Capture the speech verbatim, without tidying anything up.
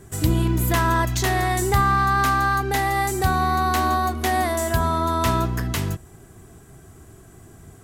Nim zaczynamy nowy rok.